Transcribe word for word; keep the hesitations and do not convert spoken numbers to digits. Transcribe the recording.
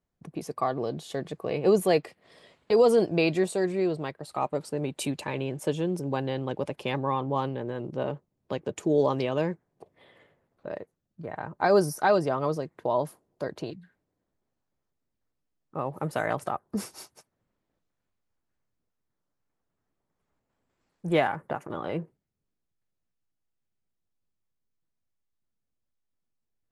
the piece of cartilage surgically. It was like it wasn't major surgery, it was microscopic, so they made two tiny incisions and went in like with a camera on one and then the like the tool on the other. But yeah, I was I was young. I was like twelve, thirteen. Oh, I'm sorry, I'll stop. Yeah, definitely.